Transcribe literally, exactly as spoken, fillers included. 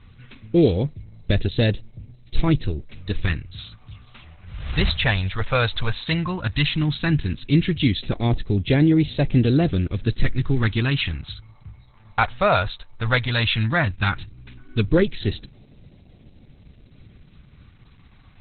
or, better said, title defense. This change refers to a single additional sentence introduced to Article January second eleven of the Technical Regulations. At first, the regulation read that the brake system